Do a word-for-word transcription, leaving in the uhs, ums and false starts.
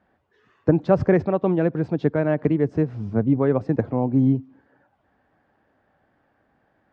ten čas, který jsme na to měli, protože jsme čekali na některé věci ve vývoji vlastně technologií,